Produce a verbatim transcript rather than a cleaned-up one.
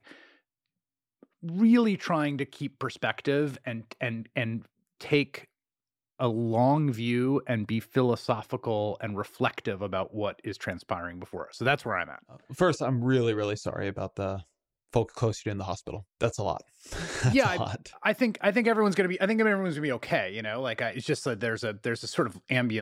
really trying to keep perspective and and and take a long view and be philosophical and reflective about what is transpiring before us. So that's where I'm at. First, I'm really, really sorry about the folk close to you in the hospital. That's a lot. That's yeah, a lot. I, I think I think everyone's gonna be. I think everyone's gonna be okay. You know, like I, it's just that there's a there's a sort of ambient